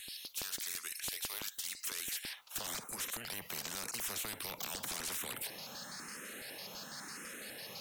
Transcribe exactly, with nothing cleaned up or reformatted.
til at skabe seksuelle deepfakes fra uskyldige billeder i forsøg på at afpresse folk.